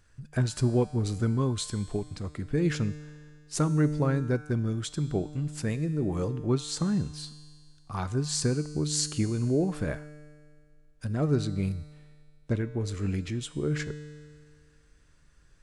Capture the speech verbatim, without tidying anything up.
As to what was the most important occupation, some replied that the most important thing in the world was science. Others said it was skill in warfare, and others again that it was religious worship.